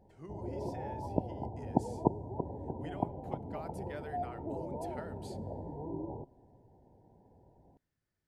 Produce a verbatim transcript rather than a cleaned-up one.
who he says he is. We don't put God together in our own terms.